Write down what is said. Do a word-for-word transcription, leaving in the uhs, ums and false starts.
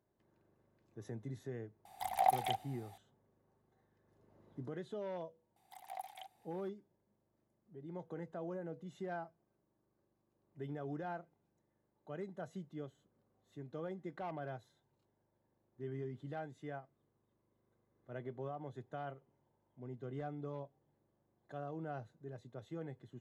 de sentirse protegidos. Y por eso hoy venimos con esta buena noticia de inaugurar cuarenta sitios, ciento veinte cámaras de videovigilancia para que podamos estar monitoreando cada una de las situaciones que suceden